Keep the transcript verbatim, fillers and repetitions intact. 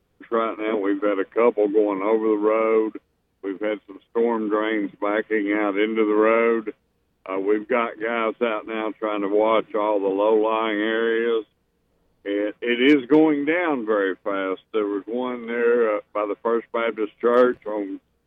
Right now, we've had a couple going over the road. We've had some storm drains backing out into the road. Uh, we've got guys out now trying to watch all the low-lying areas. It, it is going down very fast. There was one there uh, by the First Baptist Church on